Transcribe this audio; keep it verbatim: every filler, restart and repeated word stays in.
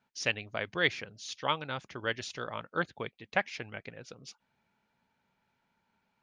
sending vibrations strong enough to register on earthquake detection mechanisms.